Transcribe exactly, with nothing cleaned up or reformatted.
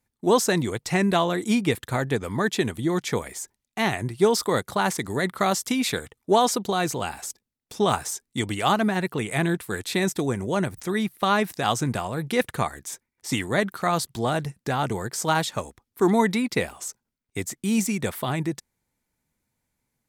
We'll send you a ten dollars e-gift card to the merchant of your choice. And you'll score a classic Red Cross t-shirt while supplies last. Plus, you'll be automatically entered for a chance to win one of three five thousand dollars gift cards. See redcrossblood.org slash hope for more details. It's easy to find it.